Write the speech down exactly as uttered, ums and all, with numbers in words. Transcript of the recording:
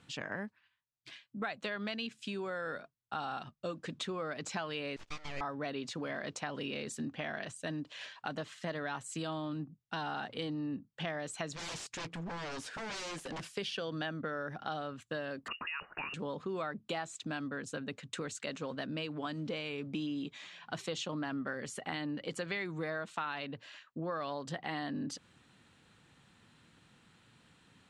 Sure. Right. There are many fewer uh, haute couture ateliers are ready to wear ateliers in Paris. And uh, the Fédération uh, in Paris has very strict rules. Who is an official member of the schedule? Who are guest members of the couture schedule that may one day be official members? And it's a very rarefied world. And